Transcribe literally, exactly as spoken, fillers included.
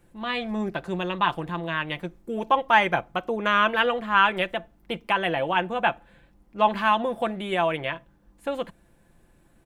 ไม่มึงแต่คือมันลำบากคนทำงานไงคือกูต้องไปแบบประตูน้ำร้านรองเท้าอย่างเงี้ยจะติดกันหลายๆวันเพื่อแบบรองเท้ามึงคนเดียวอย่างเงี้ยซึ่งสุด